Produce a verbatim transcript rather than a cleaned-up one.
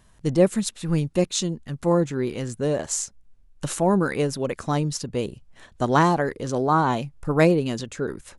The difference between fiction and forgery is this. The former is what it claims to be. The latter is a lie parading as a truth.